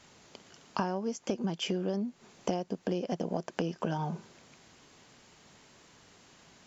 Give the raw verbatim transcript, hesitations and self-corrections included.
I always take my children there to play at the water playground.